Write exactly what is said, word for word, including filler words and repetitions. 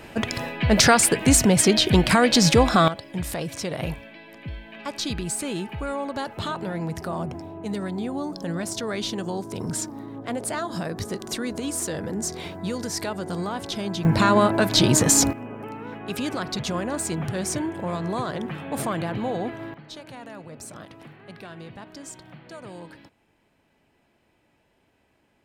and trust that this message encourages your heart and faith today. At G B C, we're all about partnering with God in the renewal and restoration of all things, and it's our hope that through these sermons, you'll discover the life-changing power of Jesus. If you'd like to join us in person or online, or find out more, check out our website at gymea baptist dot org.